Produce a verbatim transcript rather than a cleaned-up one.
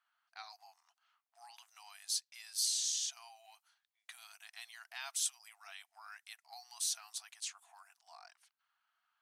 album, World of Noise, is so good, and you're absolutely right where it almost sounds like it's recorded live.